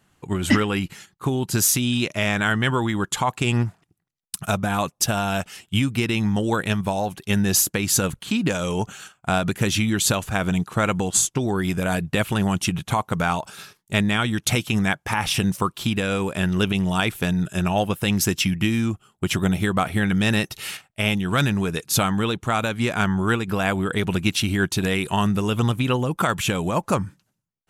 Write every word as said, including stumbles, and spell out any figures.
It was really cool to see. And I remember we were talking about uh, you getting more involved in this space of keto uh, because you yourself have an incredible story that I definitely want you to talk about. And now you're taking that passion for keto and living life and, and all the things that you do, which we're going to hear about here in a minute, and you're running with it. So I'm really proud of you. I'm really glad we were able to get you here today on the Living La Vida Low Carb Show. Welcome.